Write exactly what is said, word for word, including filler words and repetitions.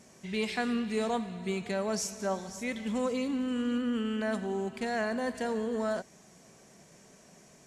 بحمد ربك واستغفره إنه كان توابا